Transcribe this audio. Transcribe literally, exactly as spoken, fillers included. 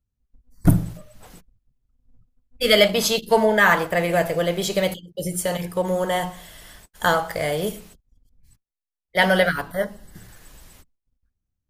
Sì, delle bici comunali, tra virgolette, quelle bici che mette a disposizione il comune. Ah, ok. Le hanno levate?